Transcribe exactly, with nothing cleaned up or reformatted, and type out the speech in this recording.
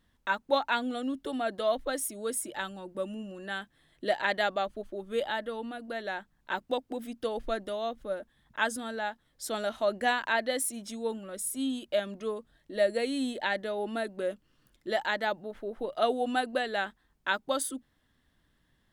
Àkpɔ aŋlɔnutomedɔwɔƒe si wosi aŋɔ gbemumu na. Le aɖabaƒoƒo ʋɛ aɖewo megbe la, àkpɔ kpovitɔwo ƒe dɔwɔƒe. Azɔ la, srɔ̃lexɔ gã aɖe si dzi woŋlɔ C E M ɖo le ɣeyiɣi aɖewo megbe. Le aɖabaƒoƒo ewo megbe la, àkpɔ su